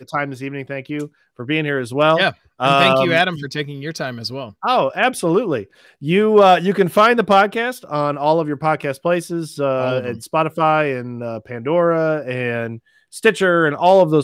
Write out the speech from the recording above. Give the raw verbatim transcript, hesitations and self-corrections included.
the time this evening. Thank you for being here as well. Yeah. And thank um, you, Adam, for taking your time as well. Oh, absolutely. You uh, you can find the podcast on all of your podcast places, uh, and Spotify and uh, Pandora and Stitcher and all of those